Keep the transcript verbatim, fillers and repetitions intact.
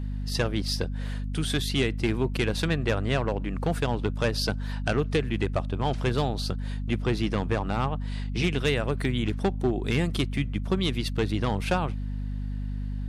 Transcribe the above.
service. Tout ceci a été évoqué la semaine dernière lors d'une conférence de presse à l'hôtel du département en présence du président Bernard. Gilles Ray a recueilli les propos et inquiétudes du premier vice-président en charge